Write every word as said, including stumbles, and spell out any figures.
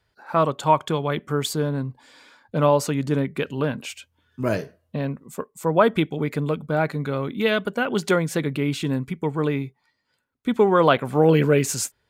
how to talk to a white person, and and also you didn't get lynched. Right. And for, for white people, we can look back and go, yeah, but that was during segregation, and people really, people were like really racist